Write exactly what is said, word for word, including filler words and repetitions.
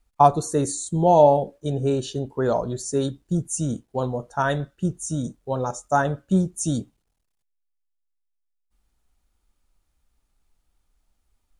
how to say small in Haitian Creole. You say petit. One more time, petit. One last time, petit.